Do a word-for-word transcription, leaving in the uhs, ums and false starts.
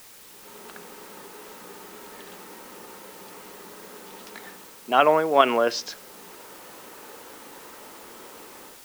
Not only one list,